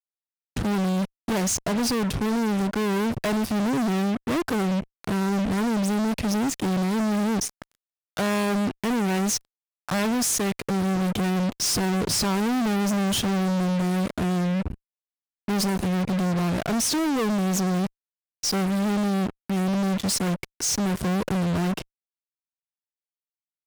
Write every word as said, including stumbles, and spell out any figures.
twenty. Yes, episode twenty of The Groove, and if you're new here, welcome. Um, my name's Amy Krasinski, and I'm your host. Um, anyways, I was sick over the weekend, so sorry there was no show on Monday. Um, there's nothing I can do about it. I'm still a little nasally, so if you hear me randomly just like sniffle in the mic,